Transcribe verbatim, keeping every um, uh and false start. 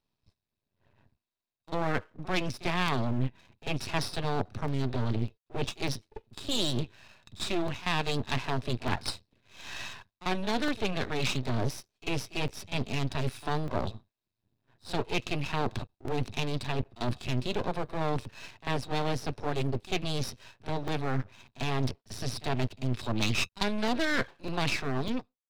or brings down intestinal permeability, which is key to having a healthy gut. Another thing that reishi does is it's an antifungal. So it can help with any type of candida overgrowth, as well as supporting the kidneys, the liver, and systemic inflammation. Another mushroom